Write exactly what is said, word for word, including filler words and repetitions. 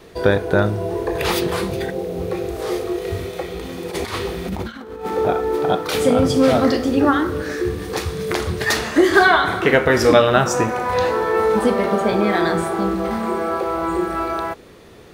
Aspetta. Ah, ah, Se ne ci muovono tutti di qua? Che ha preso la Nasti? Sì, perché sei nera Nasti.